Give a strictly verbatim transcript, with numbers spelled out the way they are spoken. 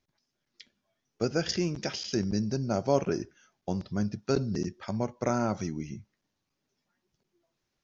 Byddech chi'n gallu mynd yna fory, ond mae'n dibynnu pa mor braf yw hi.